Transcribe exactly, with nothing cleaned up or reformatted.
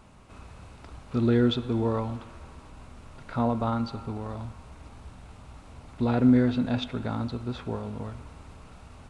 the Lears of the world, the Calibans of the world, Vladimirs and Estragons of this world, Lord.